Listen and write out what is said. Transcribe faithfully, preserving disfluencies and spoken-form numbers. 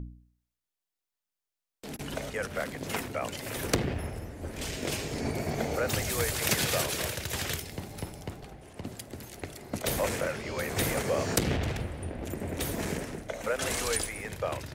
Care package inbound. Friendly U A V inbound. Hostile U A V above. Friendly U A V inbound.